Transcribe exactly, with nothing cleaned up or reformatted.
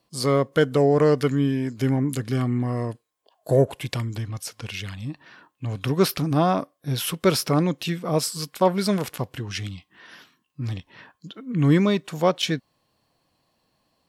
за пет долара да, ми, да, имам, да гледам а, колкото и там да имат съдържание. Но от друга страна е супер странно, ти, аз затова влизам в това приложение. Нали. Но има и това, че